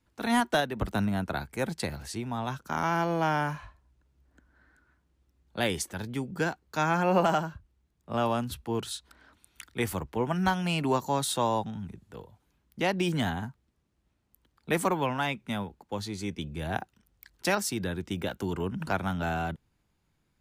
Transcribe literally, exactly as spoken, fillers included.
Ternyata di pertandingan terakhir Chelsea malah kalah. Leicester juga kalah lawan Spurs. Liverpool menang nih dua kosong gitu. Jadinya Liverpool naiknya ke posisi tiga. Chelsea dari tiga turun karena gak